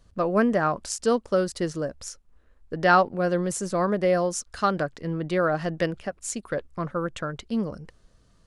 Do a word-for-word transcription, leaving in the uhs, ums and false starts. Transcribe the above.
But one doubt still closed his lips, the doubt whether Missus Armadale's conduct in Madeira had been kept secret on her return to England.